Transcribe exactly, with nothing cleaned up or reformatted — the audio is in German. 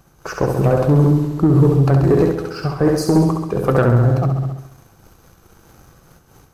Stoffleitungen gehören dank elektrischer Heizung der Vergangenheit an.